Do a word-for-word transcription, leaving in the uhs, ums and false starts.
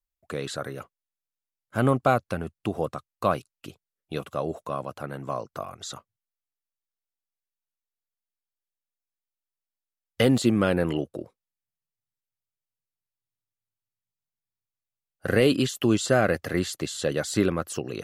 keisaria. Hän on päättänyt tuhota kaikki, jotka uhkaavat hänen valtaansa. Ensimmäinen luku. Rei istui sääret ristissä ja silmät suljettu.